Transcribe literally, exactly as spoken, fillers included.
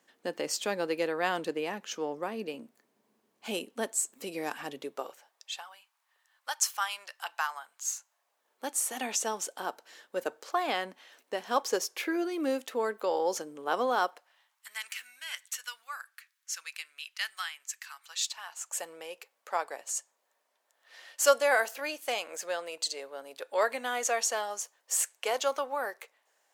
that they struggle to get around to the actual writing. Hey, let's figure out how to do both, shall we? Let's find a balance. Let's set ourselves up with a plan that helps us truly move toward goals and level up, and then commit to the work so we can meet deadlines, accomplish tasks, and make progress. So there are three things we'll need to do. We'll need to organize ourselves, schedule the work,